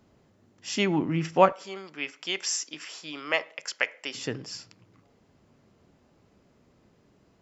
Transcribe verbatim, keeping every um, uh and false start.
she would reward him with gifts if he met expectations